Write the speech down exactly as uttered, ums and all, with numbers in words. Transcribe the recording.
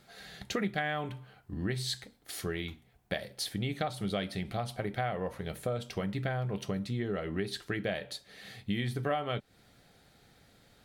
twenty pounds risk-free bet. For new customers eighteen plus, Paddy Power are offering a first twenty pounds or twenty euro risk-free bet. Use the promo